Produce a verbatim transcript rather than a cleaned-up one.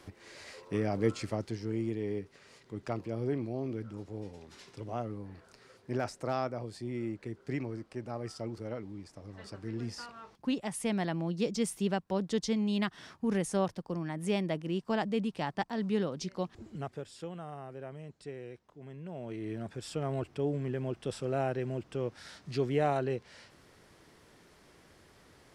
e averci fatto gioire col campionato del mondo e dopo trovarlo nella strada così, che il primo che dava il saluto era lui, è stata una cosa bellissima. Qui assieme alla moglie gestiva Poggio Cennina, un resort con un'azienda agricola dedicata al biologico. Una persona veramente come noi, una persona molto umile, molto solare, molto gioviale.